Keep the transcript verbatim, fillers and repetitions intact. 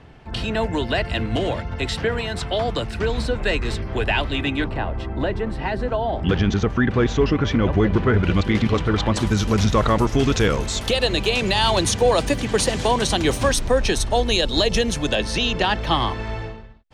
Keno Roulette, and more. Experience all the thrills of Vegas without leaving your couch. Legends has it all. Legends is a free-to-play social casino. Okay. Void where prohibited. Must be eighteen plus. Play responsibly. Visit legends dot com for full details. Get in the game now and score a fifty percent bonus on your first purchase only at legends with a Z dot com.